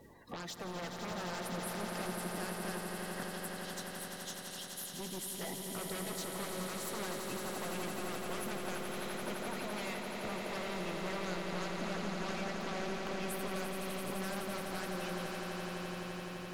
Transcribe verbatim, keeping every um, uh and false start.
A što je porazna slika i citata vidi se od odeće koju nosila i po kojoj je bila poznata, od kuhinje po kojoj je bila platila i boje koje je koristila i naravno par njenih